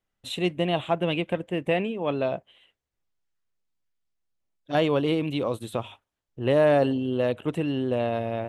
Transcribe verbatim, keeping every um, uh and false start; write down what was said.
اشيل الدنيا لحد ما اجيب كارت تاني ولا؟ ايوه الاي ام دي قصدي، صح. اللي هي الكروت